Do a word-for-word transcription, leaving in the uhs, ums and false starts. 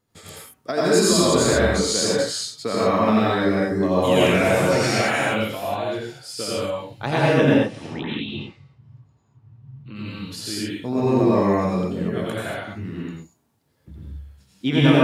I, this is also saying six, so I'm not exactly low. Yeah, yeah. Like, I had a five, so I had him at three. Mm, see, a little lower on the. Okay. Mm-hmm. Even though.